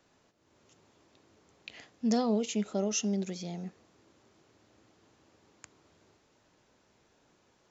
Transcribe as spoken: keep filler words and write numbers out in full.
да очень хорошими друзьями